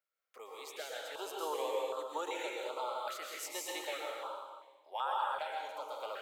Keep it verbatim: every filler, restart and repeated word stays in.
प्रवेश दाराचेरच दवरप ही बरी कल्पना अशें दिसलें तरी काय वाट आडाक उरता ताका लागून